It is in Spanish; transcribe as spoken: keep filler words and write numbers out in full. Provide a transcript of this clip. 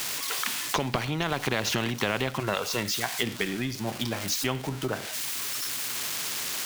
Compagina la creación literaria con la docencia, el periodismo y la gestión cultural.